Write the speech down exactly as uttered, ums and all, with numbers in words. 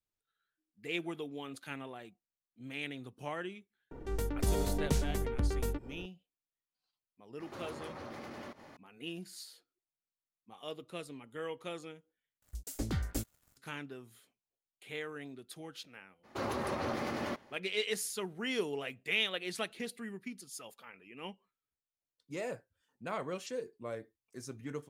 they were the ones kind of like manning the party. I took a step back and I seen me, my little cousin, my niece, my other cousin, my girl cousin, kind of carrying the torch now. Like, it, it's surreal. Like, damn, like, it's like history repeats itself, kind of, you know? Yeah. Nah, real shit. Like, it's a beautiful